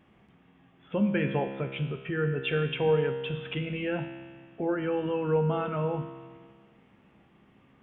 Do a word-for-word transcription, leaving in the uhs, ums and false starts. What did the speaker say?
Some basalt sections appear in the territory of Tuscania, Oriolo Romano,